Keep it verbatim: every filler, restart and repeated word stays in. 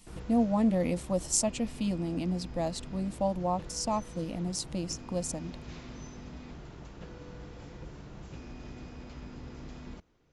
No wonder if with such a feeling in his breast Wingfold walked softly and his face glistened.